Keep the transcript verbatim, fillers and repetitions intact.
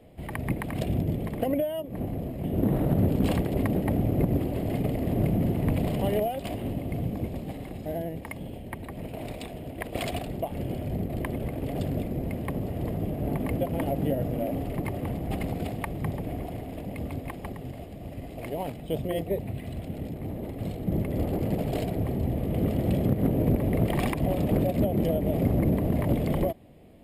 Coming down. On your left. And stop. Definitely not P R today. How's it going? It's just me. Good. Oh, that's not good.